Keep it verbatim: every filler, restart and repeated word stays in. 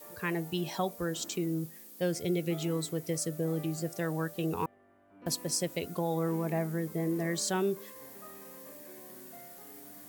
kind of be helpers to those individuals with disabilities. If they're working on a specific goal or whatever, then there's some